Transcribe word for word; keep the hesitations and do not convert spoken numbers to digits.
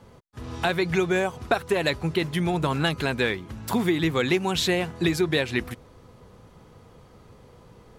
Avec Glober, partez à la conquête du monde en un clin d'œil. Trouvez les vols les moins chers, les auberges les plus...